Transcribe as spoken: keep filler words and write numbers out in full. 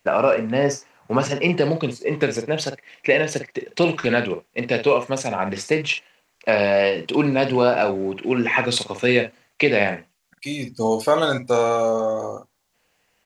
لآراء الناس، ومثلًا أنت ممكن س أنت ذات نفسك تلاقي نفسك ت تلقي ندوة، أنت تُقف مثلًا على الstage آآ تقول ندوة أو تقول حاجة ثقافية كده يعني. أكيد، هو فعلًا أنت